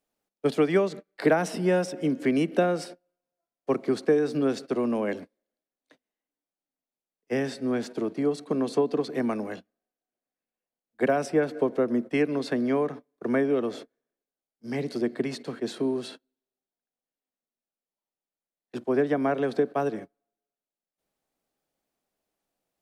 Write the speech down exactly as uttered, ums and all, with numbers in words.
Nuestro Dios, gracias infinitas porque usted es nuestro Noel. Es nuestro Dios con nosotros, Emmanuel. Gracias por permitirnos, Señor, por medio de los méritos de Cristo Jesús, el poder llamarle a usted Padre.